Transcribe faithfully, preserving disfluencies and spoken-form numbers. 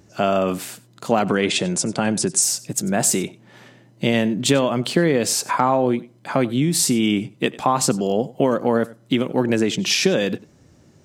of collaboration. Sometimes it's it's messy. And Jill, I'm curious how how you see it possible, or or if even organizations should,